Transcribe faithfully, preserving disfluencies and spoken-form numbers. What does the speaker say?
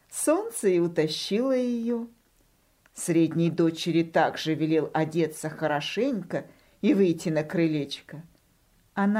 Солнце и утащило ее. Средней дочери также велел одеться хорошенько и выйти на крылечко. Она